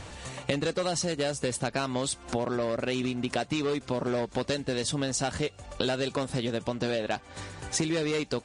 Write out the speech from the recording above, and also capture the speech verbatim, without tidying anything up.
Entre todas ellas destacamos, por lo reivindicativo y por lo potente de su mensaje, la del Concello de Pontevedra. Silvia Vieito,